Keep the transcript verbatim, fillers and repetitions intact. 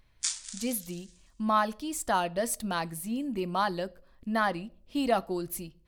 ਜਿਸ ਦੀ ਮਾਲਕੀ Stardust magazine ਦੇ ਮਾਲਕ ਨਾਰੀ ਹੀਰਾ ਕੋਲ ਸੀ।